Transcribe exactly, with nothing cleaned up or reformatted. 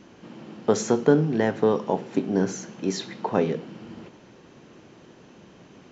A certain level of fitness is required